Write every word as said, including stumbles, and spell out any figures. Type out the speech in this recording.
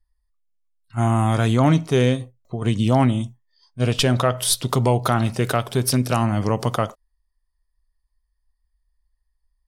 а, районите по региони, да речем както са тук Балканите, както е Централна Европа, както